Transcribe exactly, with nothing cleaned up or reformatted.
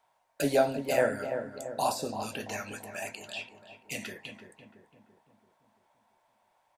A young Arab, also loaded down with baggage, entered.